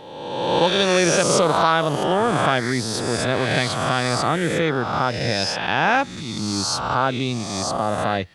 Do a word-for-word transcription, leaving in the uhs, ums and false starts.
Welcome to the latest episode of Five on the Floor on the Five Reasons Sports Network. Thanks for finding us on your favorite podcast app. You can use Podbean, you can use Spotify.